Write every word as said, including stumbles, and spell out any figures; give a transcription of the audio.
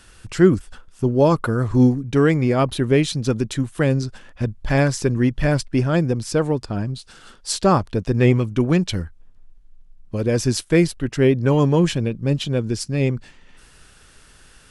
Truth, the walker, who, during the observations of the two friends, had passed and repassed behind them several times, stopped at the name of De Winter. But as his face betrayed no emotion at mention of this name,